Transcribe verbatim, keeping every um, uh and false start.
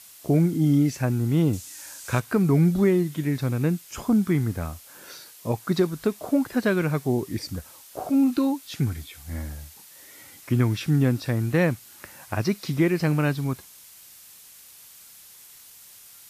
공이이사님이 가끔 농부의 일기를 전하는 촌부입니다. 엊그제부터 콩 타작을 하고 있습니다. 콩도 식물이죠. 예. 귀농 십 년 차인데 아직 기계를 장만하지 못